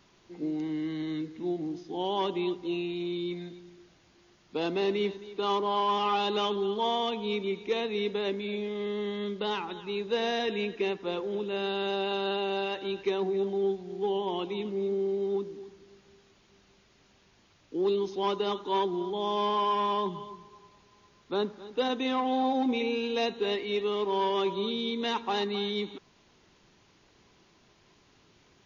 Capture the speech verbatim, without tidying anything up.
كنتم صادقين فمن افترى على الله الكذب من بعد ذلك فأولئك هم الظالمون قل صدق الله فاتبعوا ملة إبراهيم حنيفا